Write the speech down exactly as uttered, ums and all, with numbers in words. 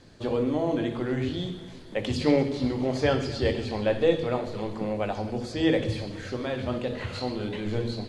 L'environnement, de l'écologie, la question qui nous concerne, c'est aussi la question de la dette. Voilà, on se demande comment on va la rembourser, la question du chômage, vingt-quatre pour cent de, de jeunes sont